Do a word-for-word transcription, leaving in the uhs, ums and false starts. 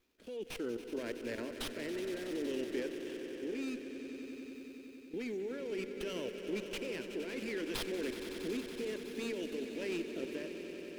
culture right now, expanding it out a little bit, we, we really don't, we can't, right here this morning, we can't feel the weight of that